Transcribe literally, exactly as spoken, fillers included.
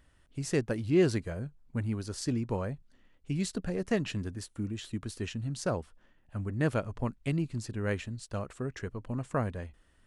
He said that years ago, when he was a silly boy, he used to pay attention to this foolish superstition himself, and would never upon any consideration start for a trip upon a Friday.